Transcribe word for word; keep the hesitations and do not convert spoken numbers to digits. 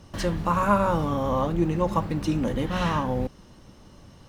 จะบ้าเหรออยู่ในโลกความเป็นจริงหน่อยได้เปล่า